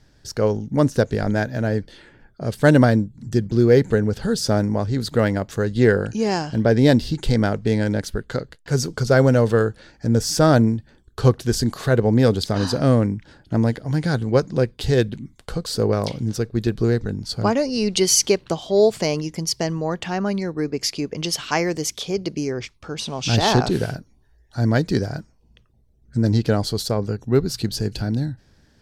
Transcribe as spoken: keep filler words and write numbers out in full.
Let's go one step beyond that. And I, a friend of mine did Blue Apron with her son while he was growing up for a year. Yeah. And by the end, he came out being an expert cook. Because because I went over and the son cooked this incredible meal just on his own. And I'm like, oh my God, what like kid cooks so well? And he's like, we did Blue Apron. So why don't you just skip the whole thing? You can spend more time on your Rubik's Cube and just hire this kid to be your personal chef. I should do that. I might do that. And then he can also solve the Rubik's Cube, save time there.